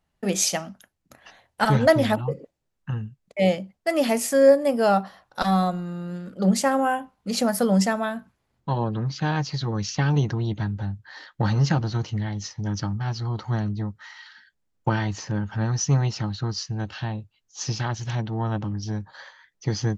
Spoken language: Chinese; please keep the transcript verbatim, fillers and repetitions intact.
特别香。嗯，那对对，你还会然后嗯。对，那你还吃那个嗯龙虾吗？你喜欢吃龙虾吗？哦，龙虾其实我虾类都一般般，我很小的时候挺爱吃的，长大之后突然就不爱吃了，可能是因为小时候吃的太吃虾吃太多了，导致就是